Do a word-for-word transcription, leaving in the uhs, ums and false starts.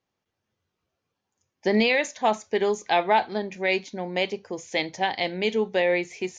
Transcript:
The nearest hospitals are Rutland Regional Medical Centre and Middlebury's Historic